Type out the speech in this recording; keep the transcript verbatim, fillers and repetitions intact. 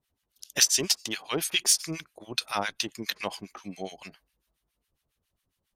Es sind die häufigsten gutartigen Knochentumoren.